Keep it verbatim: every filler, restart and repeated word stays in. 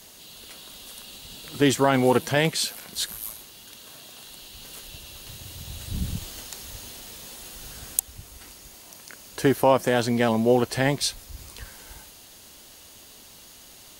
these rainwater tanks. It's two five thousand gallon water tanks.